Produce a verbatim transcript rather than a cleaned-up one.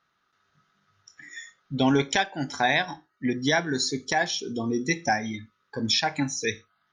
Dans le cas contraire, le diable se cache dans les détails, comme chacun sait.